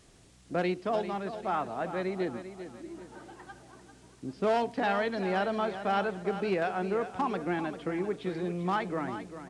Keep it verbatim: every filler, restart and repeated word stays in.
But he told not his father. I bet he didn't. And Saul tarried in the uttermost part of Gibeah under a pomegranate tree, which is in Migraine.